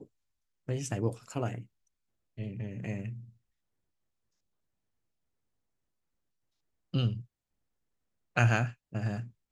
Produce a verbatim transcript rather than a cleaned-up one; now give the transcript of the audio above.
ไม่ใช่สายบวกเท่าไหร่เออเออเอออืมอ่าฮะอ่าฮะ